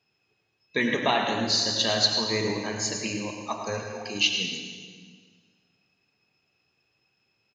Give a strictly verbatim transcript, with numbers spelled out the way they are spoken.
Pinto patterns such as Fourier and Sapiro occur occasionally.